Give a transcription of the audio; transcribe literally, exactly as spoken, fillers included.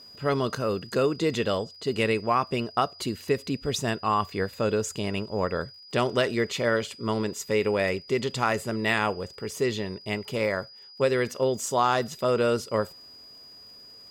Promo code GODIGITAL to get a whopping up to fifty percent off your photo scanning order. Don't let your cherished moments fade away. Digitize them now with precision and care. Whether it's old slides, photos, or